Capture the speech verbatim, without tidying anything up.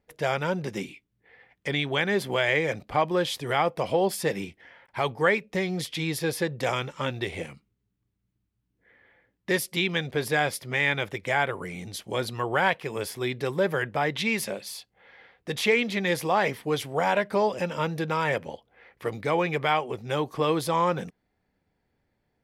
done unto thee. And he went his way and published throughout the whole city how great things Jesus had done unto him. This demon-possessed man of the Gadarenes was miraculously delivered by Jesus. The change in his life was radical and undeniable, from going about with no clothes on and